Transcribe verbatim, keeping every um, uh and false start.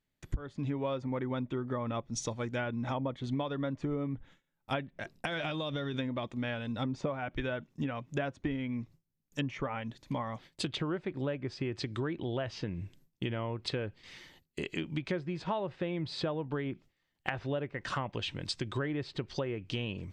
the person he was and what he went through growing up and stuff like that, and how much his mother meant to him. I, I, I love everything about the man, and I'm so happy that, you know, that's being enshrined tomorrow. It's a terrific legacy. It's a great lesson, you know, to it, because these Hall of Fames celebrate athletic accomplishments, the greatest to play a game.